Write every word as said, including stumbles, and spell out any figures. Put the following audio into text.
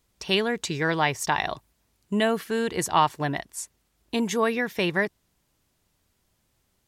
tailored to your lifestyle. No food is off limits. Enjoy your favorite